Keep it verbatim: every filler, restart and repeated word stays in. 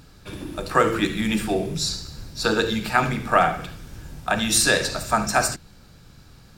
appropriate uniforms so that you can be proud and you set a fantastic